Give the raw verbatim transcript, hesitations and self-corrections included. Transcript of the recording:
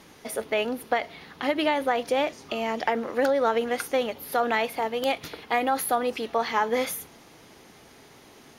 of things, but I hope you guys liked it, and I'm really loving this thing. It's so nice having it, and I know so many people have this